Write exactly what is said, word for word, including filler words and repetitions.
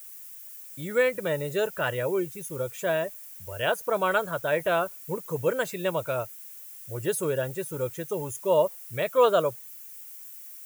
Event manager कार्यावळीची सुरक्षाय बऱ्याच प्रमाणांत हाताळटा म्हूण खबर नाशिल्लें म्हाका. म्हज्या सोयऱ्यांचे सुरक्षेचो हुस्को मेकळो जालो.